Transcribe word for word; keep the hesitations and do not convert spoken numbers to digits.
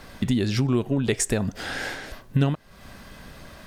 Il joue le rôle d'externe. Normalement,